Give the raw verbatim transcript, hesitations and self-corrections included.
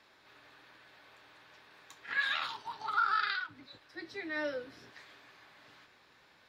Twitch your nose.